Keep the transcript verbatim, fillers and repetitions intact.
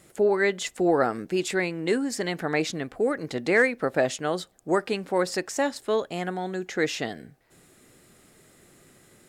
Forage Forum, featuring news and information important to dairy professionals working for successful animal nutrition.